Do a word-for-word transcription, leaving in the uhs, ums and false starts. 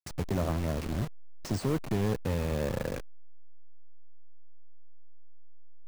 respecter leur engagement. C'est sûr que euh,